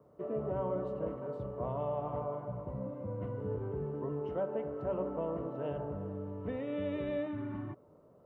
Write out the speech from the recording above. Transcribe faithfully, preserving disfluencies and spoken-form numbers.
Sleeping hours take us far from traffic, telephones, and